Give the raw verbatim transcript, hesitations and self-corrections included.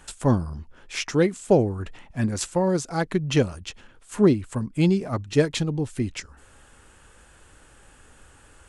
firm, straightforward, and as far as I could judge, free from any objectionable feature.